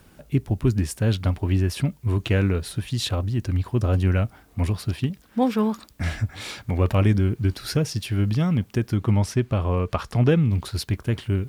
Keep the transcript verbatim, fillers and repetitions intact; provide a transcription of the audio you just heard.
et propose des stages d'improvisation vocale. Sophie Charby est au micro de Radiola. Bonjour Sophie. Bonjour. Bon, on va parler de, de tout ça si tu veux bien, mais peut-être commencer par, par Tandem, donc ce spectacle